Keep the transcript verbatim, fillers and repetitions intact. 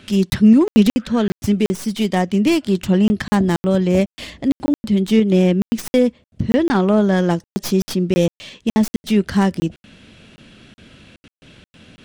기 청유 미리 토 진비 시주다 딘데 기 촐링 칸나로레 아니 공튼주네 믹스 페나로라 락치 신베 야스주 카기